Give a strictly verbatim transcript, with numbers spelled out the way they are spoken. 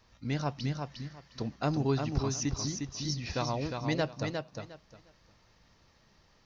Mérapie tombe amoureuse du prince Séti, fils du pharaon Ménapta.